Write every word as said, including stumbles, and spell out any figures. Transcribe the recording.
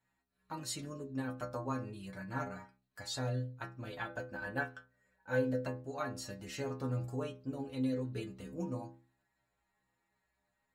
Ang sinunog na katawan ni Ranara, kasal at may apat na anak, ay natagpuan sa disyerto ng Kuwait noong Enero twenty-one,